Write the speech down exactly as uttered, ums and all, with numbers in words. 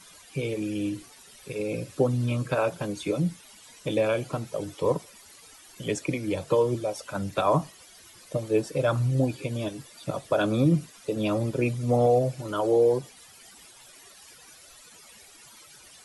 él eh, ponía en cada canción. Él era el cantautor, él escribía todo y las cantaba, entonces era muy genial. O sea, para mí tenía un ritmo, una voz